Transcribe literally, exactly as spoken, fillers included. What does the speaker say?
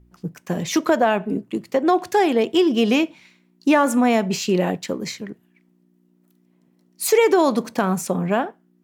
şu kadar büyüklükte nokta ile ilgili yazmaya bir şeyler çalışırlar. Süre dolduktan sonra